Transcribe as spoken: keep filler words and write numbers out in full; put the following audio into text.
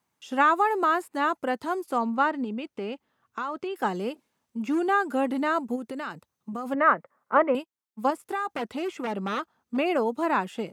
શ્રાવણ માસના પ્રથમ સોમવાર નિમિત્તે આવતીકાલે જૂનાગઢના ભૂતનાથ, ભવનાથ અને વસ્ત્રાપથેશ્વરમાં મેળો ભરાશે.